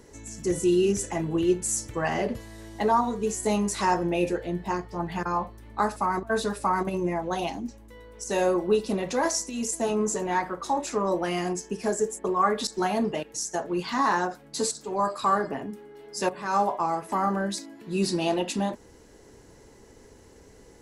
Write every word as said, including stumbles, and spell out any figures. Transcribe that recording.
disease and weeds spread. And all of these things have a major impact on how our farmers are farming their land. So we can address these things in agricultural lands because it's the largest land base that we have to store carbon. So how our farmers use management